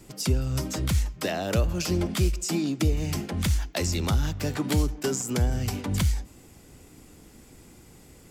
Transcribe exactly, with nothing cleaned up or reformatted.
Идет дороженьки к тебе, а зима как будто знает.